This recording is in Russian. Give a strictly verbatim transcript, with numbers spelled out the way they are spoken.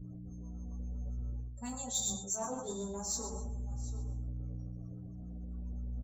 Конечно, за родину на сон.